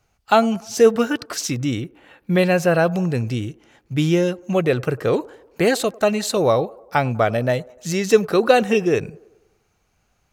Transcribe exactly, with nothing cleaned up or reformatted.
आं जोबोद खुसिदि मेनेजारआ बुंदों दि बियो मडेलफोरखौ बे सप्तानि श'आव आं बानायनाय जि-जोमखौ गानहोगोन।